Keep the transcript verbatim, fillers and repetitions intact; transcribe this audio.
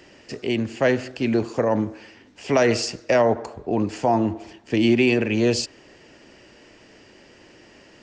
en vyf kilogram vleis elk ontvang vir hierdie reus.